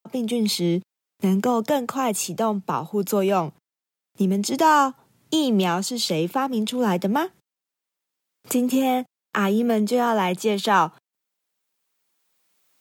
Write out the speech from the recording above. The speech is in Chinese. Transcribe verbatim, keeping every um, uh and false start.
病菌时，能够更快启动保护作用。你们知道疫苗是谁发明出来的吗？今天阿姨们就要来介绍